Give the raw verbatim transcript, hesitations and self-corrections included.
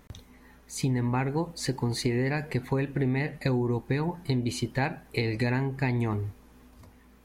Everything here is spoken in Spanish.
Sin embargo, se considera que fue el primer europeo en visitar el Gran Cañón.